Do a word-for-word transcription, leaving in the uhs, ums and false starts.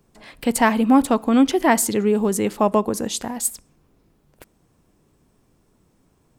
که تحریم‌ها تاکنون چه تأثیری روی حوزه فاوا گذاشته است.